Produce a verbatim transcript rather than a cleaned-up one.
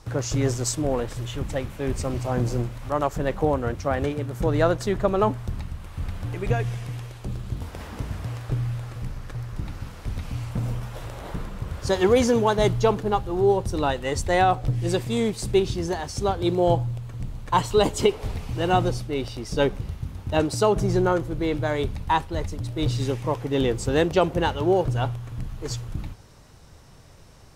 because she is the smallest and she'll take food sometimes and run off in a corner and try and eat it before the other two come along. Here we go. So the reason why they're jumping up the water like this, they are, there's a few species that are slightly more athletic than other species. So um, salties are known for being very athletic species of crocodilians. So them jumping out the water is